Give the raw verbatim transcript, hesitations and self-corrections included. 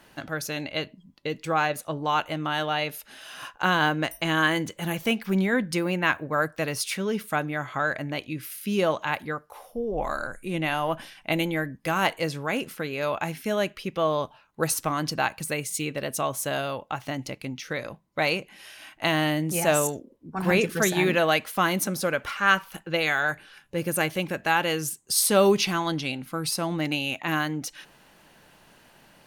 person. It it drives a lot in my life. Um, and and I think when you're doing that work that is truly from your heart and that you feel at your core, you know, and in your gut is right for you, I feel like people respond to that because they see that it's also authentic and true, right? And yes, so one hundred percent. Great for you to like find some sort of path there, because I think that that is so challenging for so many. And